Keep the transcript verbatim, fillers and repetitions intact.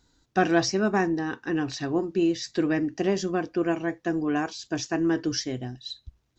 Per la seva banda, en el segon pis trobem tres obertures rectangulars bastant matusseres.